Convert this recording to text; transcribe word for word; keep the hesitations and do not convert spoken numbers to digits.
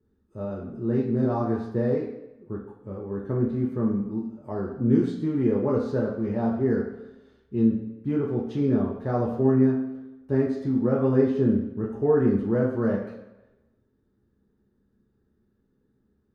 uh, late mid-August day. We're, uh, we're coming to you from our new studio. What a setup we have here in beautiful Chino, California. Thanks to Revelation Recordings, RevRec.